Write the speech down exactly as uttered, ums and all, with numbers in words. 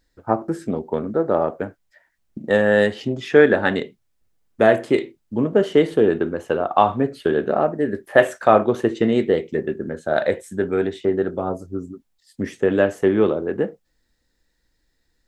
Haklısın o konuda da abi. Eee, şimdi şöyle, hani, belki bunu da şey söyledi mesela, Ahmet söyledi. "Abi" dedi, "test kargo seçeneği de ekle." dedi mesela. Etsy'de böyle şeyleri bazı hızlı müşteriler seviyorlar dedi.